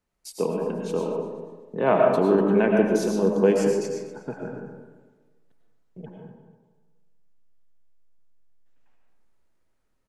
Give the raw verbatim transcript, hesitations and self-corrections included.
Stonehenge. So yeah, so we were connected to similar places.